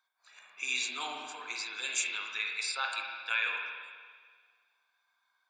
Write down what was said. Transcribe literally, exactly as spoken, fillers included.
He is known for his invention of the Esaki diode.